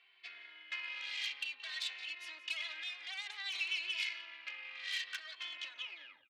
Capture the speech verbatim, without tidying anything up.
居場所見つけられない